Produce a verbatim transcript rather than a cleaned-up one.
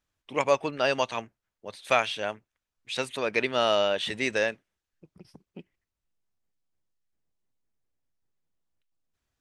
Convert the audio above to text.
تروح بقى كل من اي مطعم وما تدفعش يا عم. مش لازم تبقى جريمة شديدة يعني.